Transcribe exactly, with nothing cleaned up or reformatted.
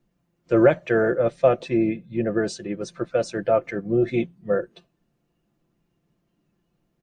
The rector of Fatih University was Professor Doctor Muhit Mert.